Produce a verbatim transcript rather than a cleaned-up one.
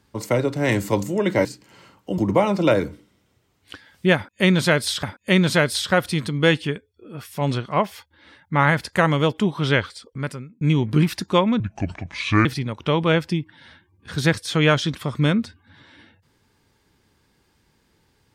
Het feit dat hij een verantwoordelijkheid heeft om goede banen te leiden. Ja, enerzijds, enerzijds schuift hij het een beetje van zich af. Maar hij heeft de Kamer wel toegezegd met een nieuwe brief te komen. Die komt op zeventien oktober, heeft hij gezegd, zojuist in het fragment.